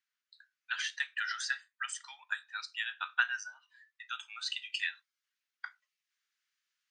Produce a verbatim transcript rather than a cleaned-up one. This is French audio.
L'architecte Joseph Plosco a été inspiré par Al-Azhar et d'autres mosquées du Caire.